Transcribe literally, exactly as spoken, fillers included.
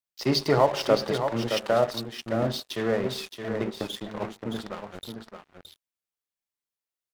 Sie ist die Hauptstadt des Bundesstaats Minas Gerais und liegt im Südosten des Landes.